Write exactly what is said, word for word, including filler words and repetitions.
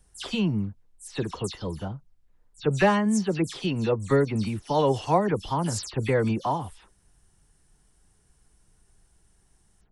"King," said Clotilda, "the bands of the King of Burgundy follow hard upon us to bear me off."